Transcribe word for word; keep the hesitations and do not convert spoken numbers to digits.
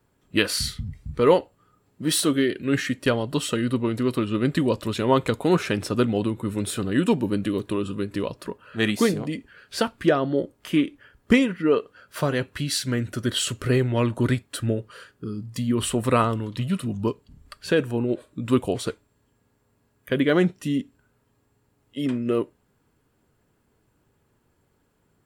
Yes. Però, visto che noi scittiamo addosso a YouTube ventiquattro ore su ventiquattro, siamo anche a conoscenza del modo in cui funziona YouTube ventiquattro ore su ventiquattro. Verissimo. Quindi sappiamo che per fare appeasement del supremo algoritmo eh, dio sovrano di YouTube servono due cose: caricamenti in